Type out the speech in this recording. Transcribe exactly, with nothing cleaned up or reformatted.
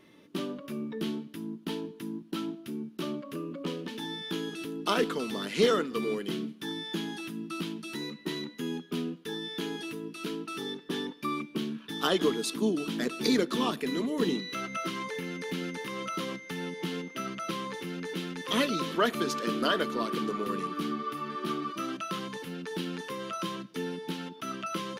I comb my hair in the morning. I go to school at eight o'clock in the morning. I eat breakfast at nine o'clock in the morning.